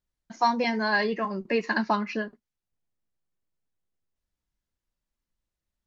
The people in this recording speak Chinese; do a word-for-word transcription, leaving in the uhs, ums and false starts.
方便的一种备餐方式。